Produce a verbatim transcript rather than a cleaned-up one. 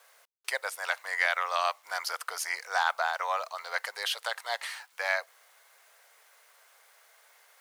Kérdeznélek még erről a nemzetközi lábáról a növekedéseteknek, de